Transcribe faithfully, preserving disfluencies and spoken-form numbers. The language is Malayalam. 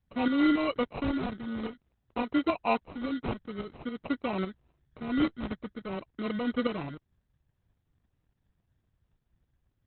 ഖനിയിലെ രക്ഷാമാർഗങ്ങളിൽ അധിക ഓക്സിജൻ പാർട്ടികൾ സൂക്ഷിക്കാനും ഖനി നടത്തിപ്പുകാർ നിർബന്ധിതരാകും.